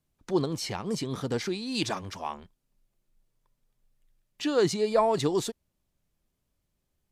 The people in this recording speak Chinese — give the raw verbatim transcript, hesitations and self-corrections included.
不能强行和他睡一张床。这些要求虽